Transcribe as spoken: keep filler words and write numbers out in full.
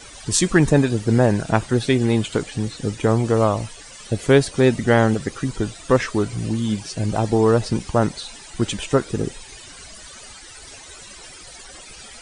The superintendent of the men, after receiving the instructions of Joam Garral, had first cleared the ground of the creepers, brushwood, weeds, and arborescent plants which obstructed it.